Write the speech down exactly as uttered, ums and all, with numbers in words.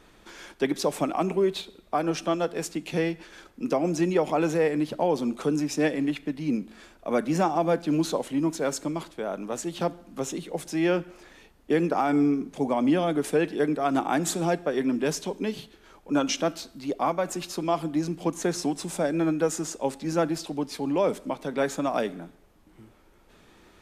Da gibt es auch von Android eine Standard-S D K und darum sehen die auch alle sehr ähnlich aus und können sich sehr ähnlich bedienen. Aber diese Arbeit, die muss auf Linux erst gemacht werden. Was ich, hab, was ich oft sehe, irgendeinem Programmierer gefällt irgendeine Einzelheit bei irgendeinem Desktop nicht und anstatt die Arbeit sich zu machen, diesen Prozess so zu verändern, dass es auf dieser Distribution läuft, macht er gleich seine eigene.